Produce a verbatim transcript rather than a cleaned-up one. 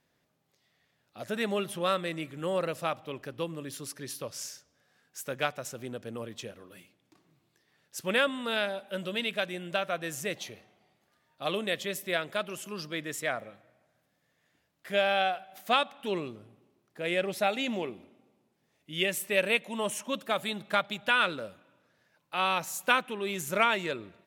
Atât de mulți oameni ignoră faptul că Domnul Iisus Hristos stă gata să vină pe norii cerului. Spuneam în duminica din data de zece a lunii acesteia, în cadrul slujbei de seară, că faptul că Ierusalimul este recunoscut ca fiind capitală a statului Israel